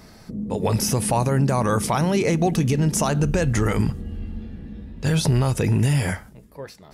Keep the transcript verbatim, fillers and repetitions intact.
But once the father and daughter are finally able to get inside the bedroom, there's nothing there. Of course not.